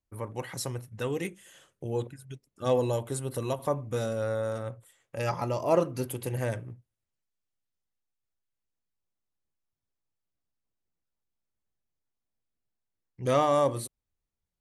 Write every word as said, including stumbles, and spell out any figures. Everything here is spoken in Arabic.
ليفربول حسمت الدوري وكسبت، اه والله، وكسبت اللقب آه آه على ارض توتنهام. اه، آه، بالظبط.